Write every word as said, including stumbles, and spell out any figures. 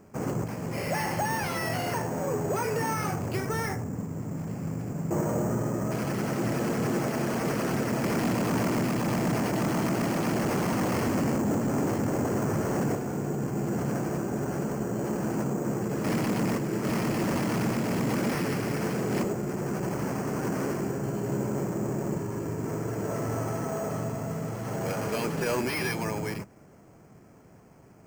One down, get back. Don't tell me they weren't waiting.